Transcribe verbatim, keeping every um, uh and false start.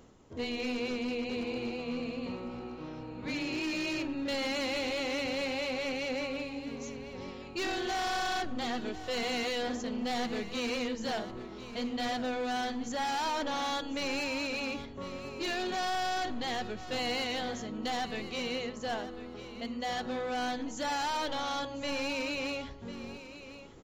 Thee remains. Your love never fails and never gives up. It never runs out on me. Your love never fails and never gives up. It never runs out on me.